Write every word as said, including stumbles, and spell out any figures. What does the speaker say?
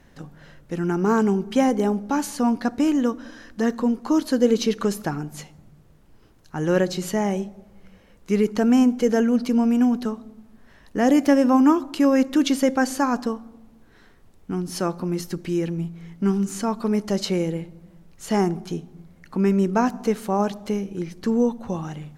per una mano, un piede, a un passo, a un capello, dal concorso delle circostanze. Allora ci sei? Direttamente dall'ultimo minuto? La rete aveva un occhio e tu ci sei passato? Non so come stupirmi, non so come tacere. Senti come mi batte forte il tuo cuore.